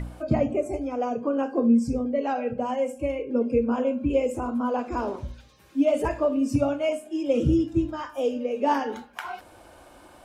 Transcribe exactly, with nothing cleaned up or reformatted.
Lo que hay que señalar con la Comisión de la Verdad es que lo que mal empieza, mal acaba. Y esa comisión es ilegítima e ilegal.